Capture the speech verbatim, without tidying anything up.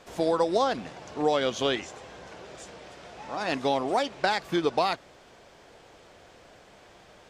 Four to one, Royals lead. Ryan going right back through the box.